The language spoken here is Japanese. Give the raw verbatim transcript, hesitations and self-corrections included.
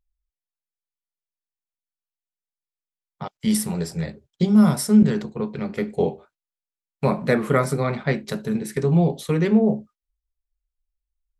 あ、いい質問ですね。今住んでるところっていうのは結構、まあ、だいぶフランス側に入っちゃってるんですけども、それでも、